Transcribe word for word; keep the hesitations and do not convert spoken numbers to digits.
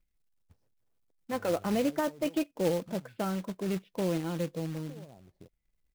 なんかアメリカって結構たくさん国立公園あると思うんです。そうなんですよ。